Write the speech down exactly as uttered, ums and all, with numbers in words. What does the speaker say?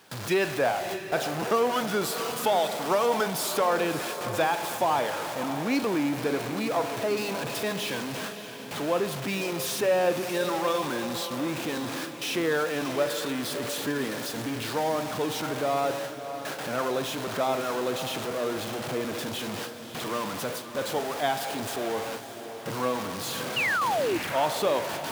did that. That's Romans' fault. Romans started that fire. And we believe that if we are paying attention to what is being said in Romans, we can share in Wesley's experience and be drawn closer to God and our relationship with God and our relationship with others if we're paying attention to Romans. That's, that's what we're asking for in Romans. Also,